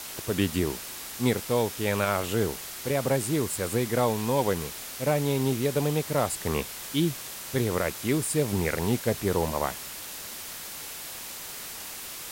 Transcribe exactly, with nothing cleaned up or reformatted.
победил. Мир Толкиена ожил, преобразился, заиграл новыми, ранее неведомыми красками и превратился в мир Ника Перумова.